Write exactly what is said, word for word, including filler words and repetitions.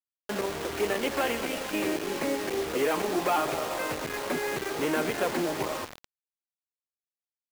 Kinanipa riziki, ila Mungu Baba, nina vita kubwa.